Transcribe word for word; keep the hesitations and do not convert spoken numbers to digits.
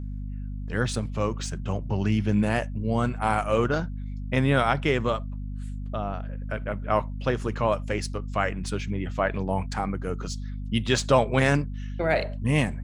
There are some folks that don't believe in that one iota. And, you know, I gave up, uh, I, I'll playfully call it Facebook fighting, social media fighting a long time ago, because you just don't win. Right. Man,